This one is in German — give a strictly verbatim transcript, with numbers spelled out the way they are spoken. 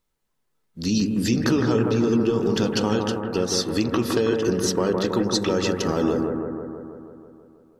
Die Winkelhalbierende unterteilt das Winkelfeld in zwei deckungsgleiche Teile.